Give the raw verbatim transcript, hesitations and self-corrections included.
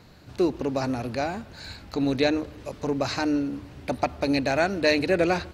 Itu perubahan harga, kemudian perubahan tempat pengedaran, dan yang ketiga adalah